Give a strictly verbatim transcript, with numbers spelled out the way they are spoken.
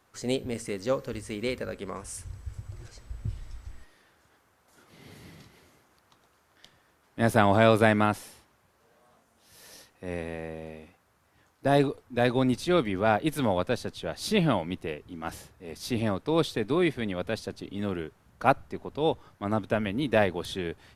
にメッセージを取り次いでいただきます。皆さんおはようございます。えー、だいご日曜日はいつも私たちは詩編を見ています。えー、詩編を通してどういうふうに私たち祈るかっていうことを学ぶためにだいご週